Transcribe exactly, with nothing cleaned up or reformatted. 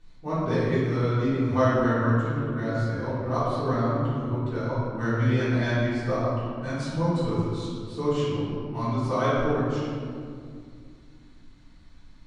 One day, the leading hardware merchant of Grassdale drops around to the hotel where me and Andy stopped and smokes with us, sociable, on the side porch.